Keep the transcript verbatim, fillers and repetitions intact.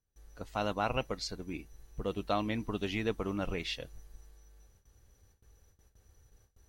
Que fa de barra per servir, però totalment protegida per una reixa.